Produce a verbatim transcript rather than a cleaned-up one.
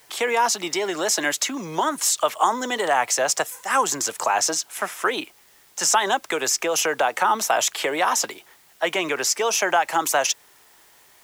Curiosity Daily listeners two months of unlimited access to thousands of classes for free. To sign up, go to Skillshare dot com slash curiosity. Again, go to Skillshare dot com slash